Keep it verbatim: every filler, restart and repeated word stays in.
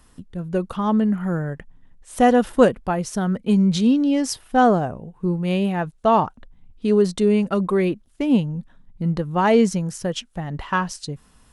of the common herd, set afoot by some ingenious fellow who may have thought he was doing a great thing in devising such fantastic